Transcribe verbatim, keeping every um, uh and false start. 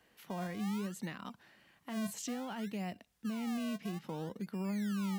for years now, and still I get many people groaning